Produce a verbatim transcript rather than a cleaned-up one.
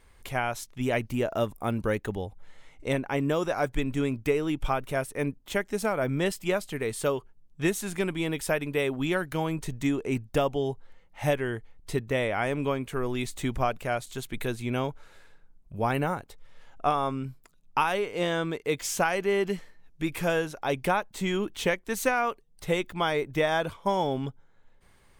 cast the idea of Unbreakable. And I know that I've been doing daily podcasts, and check this out, I missed yesterday, so this is going to be an exciting day. We are going to do a double header today. I am going to release two podcasts just because, you know, why not? Um, I am excited because I got to, check this out, take my dad home